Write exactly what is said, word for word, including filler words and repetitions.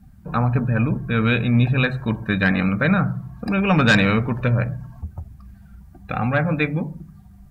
আমাকে ভ্যালু এভাবে ইনিশিয়ালাইজ করতে জানি আমরা, তাই না? আমরা এগুলো আমরা জানি এভাবে করতে হয়। তো আমরা এখন দেখব